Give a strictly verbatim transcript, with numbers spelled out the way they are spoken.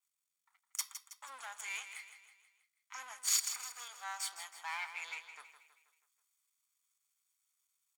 Omdat ik aan het struggelen was met waar wil ik de